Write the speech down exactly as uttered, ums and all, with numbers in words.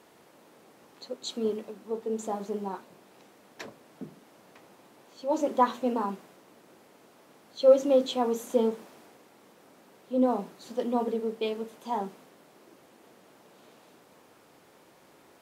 touch me and rub themselves in that. She wasn't daft, my mum. She always made sure I was safe, you know, so that nobody would be able to tell.